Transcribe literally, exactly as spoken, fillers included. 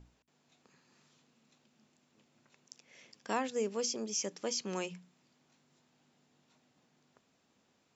каждый восемьдесят восьмой